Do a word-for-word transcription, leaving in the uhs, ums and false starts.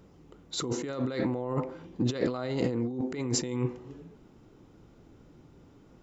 Sophia Blackmore Jack Lai and Wu Peng Seng